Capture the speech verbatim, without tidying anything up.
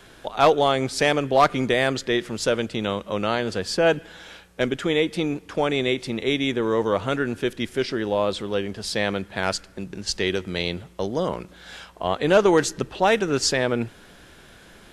Outlying salmon blocking dams date from seventeen oh nine, as I said. And between eighteen twenty and eighteen eighty, there were over one hundred fifty fishery laws relating to salmon passed in the state of Maine alone. Uh, in other words, the plight of the salmon